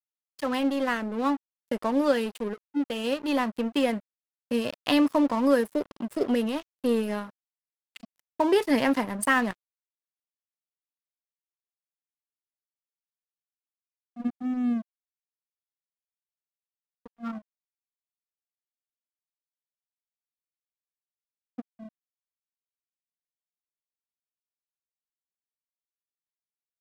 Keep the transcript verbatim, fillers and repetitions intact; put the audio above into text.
chồng em đi làm, đúng không? Phải có người chủ lực kinh tế đi làm kiếm tiền. Thì em không có người phụ phụ mình ấy thì không biết là em phải làm sao nhỉ? Ừm. Ờ. Ừm.